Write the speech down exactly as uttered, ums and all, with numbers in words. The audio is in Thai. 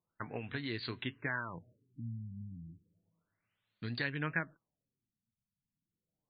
กับองค์พระเยซูคริสต์เจ้าสนใจพี่น้องครับ